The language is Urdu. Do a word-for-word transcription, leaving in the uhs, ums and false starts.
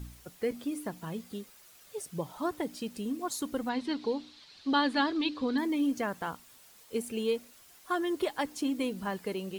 دفتر کی صفائی کی اس بہت اچھی ٹیم اور سپروائزر کو بازار میں کھونا نہیں چاہتا، اس لیے ہم ان کی اچھی دیکھ بھال کریں گے۔